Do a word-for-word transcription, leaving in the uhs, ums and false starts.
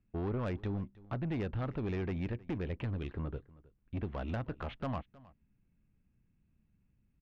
ഓരോ ഐറ്റവും അതിന്റെ യഥാർത്ഥ വിലയുടെ ഇരട്ടി വിലയ്ക്കാണ് വിൽക്കുന്നത്. ഇത് വല്ലാത്ത കഷ്ടമാണ്.